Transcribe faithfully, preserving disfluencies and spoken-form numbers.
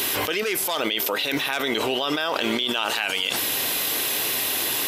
but he made fun of me for him having the Hulan mount and me not having it.